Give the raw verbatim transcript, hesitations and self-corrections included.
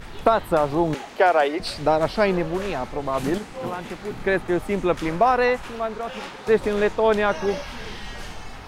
Stați să ajung chiar aici, dar așa e nebunia probabil. La început cred că e o simplă plimbare, când m-am întrebat să treci în Letonia cu